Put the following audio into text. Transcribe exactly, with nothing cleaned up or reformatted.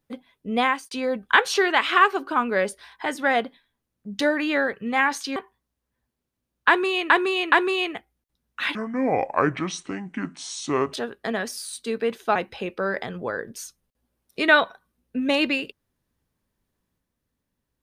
nastier. I'm sure that half of Congress has read dirtier, nastier. I mean, I mean, I mean, I don't know. I just think it's such a, and a stupid fight paper and words. You know, maybe